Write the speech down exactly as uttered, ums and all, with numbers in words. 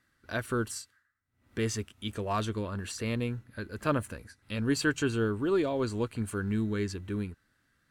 efforts, basic ecological understanding, a, a ton of things. And researchers are really always looking for new ways of doing it.